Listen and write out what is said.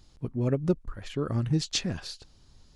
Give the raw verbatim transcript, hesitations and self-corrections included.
But what of the pressure on his chest?